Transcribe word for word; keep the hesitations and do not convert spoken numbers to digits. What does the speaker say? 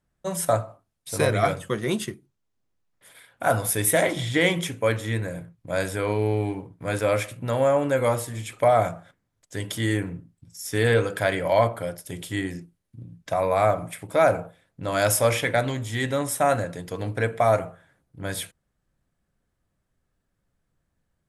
lançar, se eu não me Será? engano. Tipo, a gente? Ah, não sei se a gente pode ir, né? Mas eu, mas eu acho que não é um negócio de tipo, ah, tu tem que ser carioca, tu tem que tá lá. Tipo, claro, não é só chegar no dia e dançar, né? Tem todo um preparo. Mas, tipo,